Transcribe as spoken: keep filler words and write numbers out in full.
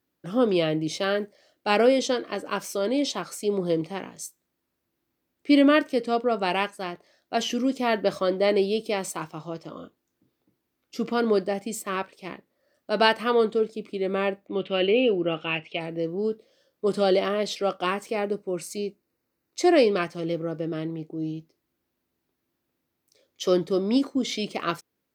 ها می‌اندیشند برایشان از افسانه شخصی مهمتر است. پیرمرد کتاب را ورق زد و شروع کرد به خواندن یکی از صفحات آن. چوپان مدتی صبر کرد و بعد همانطور که پیرمرد مطالعه او را قطع کرده بود، مطالعه‌اش را قطع کرد و پرسید: چرا این مطالب را به من میگویید؟ چون تو میکوشی که اف...